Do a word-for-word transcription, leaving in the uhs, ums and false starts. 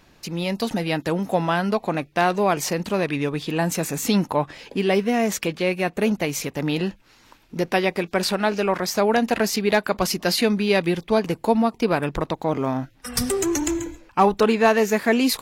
mediante un comando conectado al Centro de Videovigilancia C cinco, y la idea es que llegue a treinta y siete mil. Detalla que el personal de los restaurantes recibirá capacitación vía virtual de cómo activar el protocolo. Autoridades de Jalisco